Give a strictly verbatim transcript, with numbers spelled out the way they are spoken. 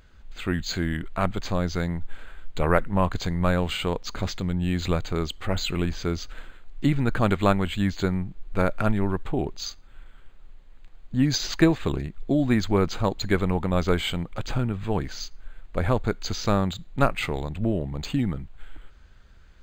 through to advertising, direct marketing, mail shots, customer newsletters, press releases, even the kind of language used in their annual reports. Used skillfully, all these words help to give an organisation a tone of voice. They help it to sound natural and warm and human.